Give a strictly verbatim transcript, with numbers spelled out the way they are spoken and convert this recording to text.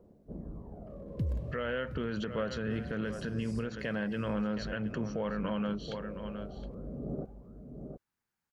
Prior to his departure, he collected numerous Canadian honours and two foreign honours.